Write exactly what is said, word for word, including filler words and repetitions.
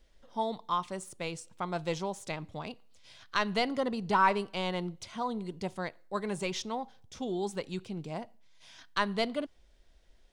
home office space from a visual standpoint. I'm then going to be diving in and telling you different organizational tools that you can get. I'm then going to